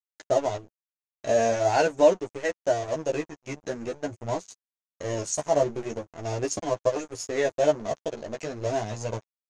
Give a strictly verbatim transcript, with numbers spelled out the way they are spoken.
طبعا. آه عارف برضو في حته اندر ريتد جدا جدا في مصر، آه الصحراء البيضاء. انا لسه ما رحتهاش، بس هي فعلا من اكتر الاماكن اللي انا عايز اروح.